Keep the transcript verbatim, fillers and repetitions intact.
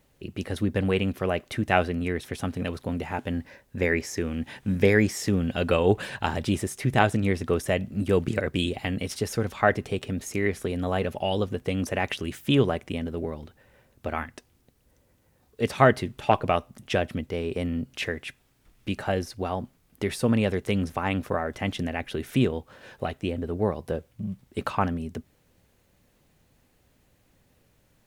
because we've been waiting for like two thousand years for something that was going to happen very soon, very soon ago. Uh, Jesus two thousand years ago said, yo, B R B, and it's just sort of hard to take him seriously in the light of all of the things that actually feel like the end of the world, but aren't. It's hard to talk about Judgment Day in church because, well, there's so many other things vying for our attention that actually feel like the end of the world. The economy, the